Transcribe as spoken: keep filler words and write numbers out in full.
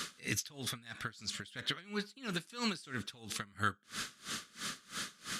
it's told from that person's perspective. I mean, with, you know, the film is sort of told from her